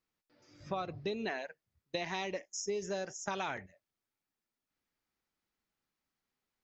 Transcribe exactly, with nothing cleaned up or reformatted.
For dinner they had Caesar salad.